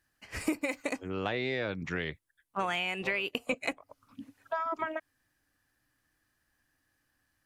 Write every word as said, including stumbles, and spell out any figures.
Landry. Landry.